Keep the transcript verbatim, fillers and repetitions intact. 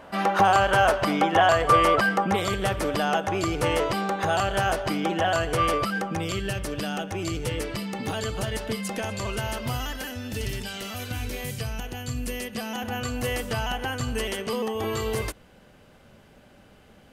हरा पीला है नीला गुलाबी है, हरा पीला है नीला गुलाबी है, भर भर पिचका मोला मारन देना, रंगे डारन दे डारन दे डारन दे वो।